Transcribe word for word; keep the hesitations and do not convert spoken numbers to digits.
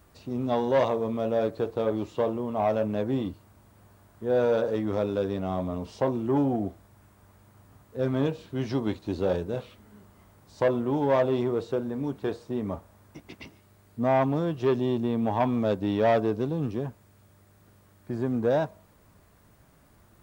İnnallâhe ve melâiketehu yusallûne alen-nebî. Ya eyyühellezîne âmenû sallû. Emir vücub iktiza eder. Sallu aleyhi ve sellimu teslima. Namı celili Muhammed'i yad edilince bizim de